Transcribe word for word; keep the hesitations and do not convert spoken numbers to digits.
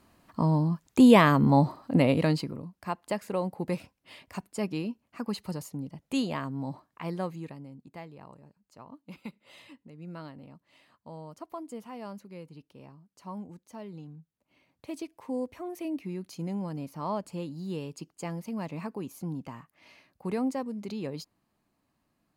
어, 띠아모. 네, 이런 식으로 갑작스러운 고백 갑자기 하고 싶어졌습니다. 띠아모, I love you라는 이탈리아어였죠. 네, 민망하네요. 어, 첫 번째 사연 소개해 드릴게요. 정우철님. 퇴직 후 평생교육진흥원에서 제이의 직장 생활을 하고 있습니다. 고령자분들이 열심히